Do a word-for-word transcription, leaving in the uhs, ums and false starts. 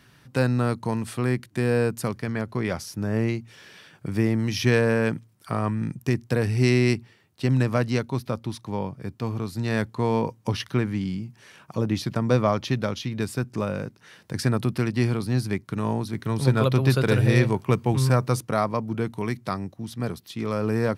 Ten konflikt je celkem jako jasný. Vím, že um, ty trhy těm nevadí jako status quo. Je to hrozně jako ošklivý, ale když se tam bude válčit dalších deset let, tak se na to ty lidi hrozně zvyknou, zvyknou se na to ty trhy, trhy. oklepou hmm. se a ta zpráva bude, kolik tanků jsme rozstříleli a